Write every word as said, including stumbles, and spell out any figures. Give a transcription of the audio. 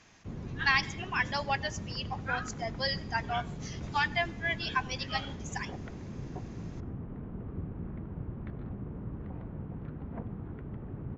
Maximum underwater speed approached double that of contemporary American design.